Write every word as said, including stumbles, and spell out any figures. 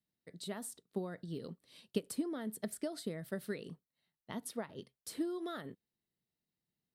just for you. Get two months of Skillshare for free. That's right, two months.